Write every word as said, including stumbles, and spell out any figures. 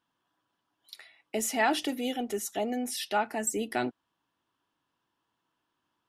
Es herrschte während des Rennens starker Seegang.